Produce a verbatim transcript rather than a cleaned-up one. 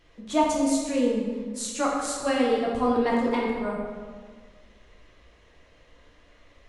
Jetting stream struck squarely upon the Metal Emperor.